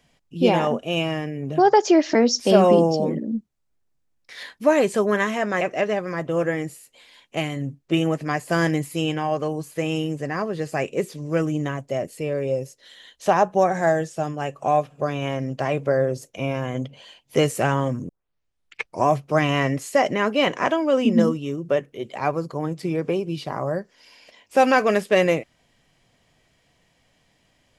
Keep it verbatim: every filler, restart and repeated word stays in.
you Yeah. know, and Well, that's your first baby so too. right. So when I had my after having my daughter and s- and being with my son and seeing all those things, and I was just like, it's really not that serious. So I bought her some like off-brand diapers and this um off-brand set. Now again, I don't really know Hmm. you, but it, I was going to your baby shower, so I'm not going to spend it